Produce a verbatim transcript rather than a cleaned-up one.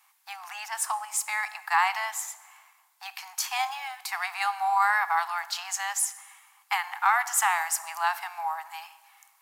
You lead us, Holy Spirit. You guide us. You continue to reveal more of our Lord Jesus and our desires. We love him more in the